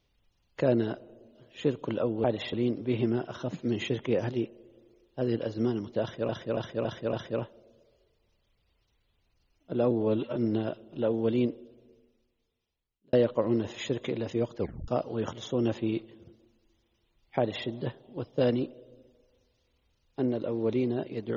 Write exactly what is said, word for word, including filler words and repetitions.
كان شرك الأول بعد الشرين بهما أخف من شرك أهل هذه الأزمان المتأخرة آخرة آخرة آخرة آخرة. الأول أن الأولين لا يقعون في الشرك إلا في وقت الرخاء ويخلصون في حال الشدة. والثاني أن الأولين يدعون